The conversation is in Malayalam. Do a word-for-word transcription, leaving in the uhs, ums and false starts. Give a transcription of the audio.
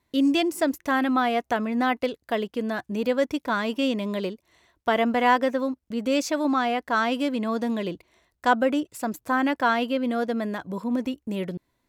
ഇന്ത്യൻ സംസ്ഥാനമായ തമിഴ്നാട്ടിൽ കളിക്കുന്ന നിരവധി കായിക ഇനങ്ങളിൽ പരമ്പരാഗതവും വിദേശവുമായ കായിക വിനോദങ്ങളിൽ കബഡി സംസ്ഥാന കായിക വിനോദമെന്ന ബഹുമതി നേടുന്നു.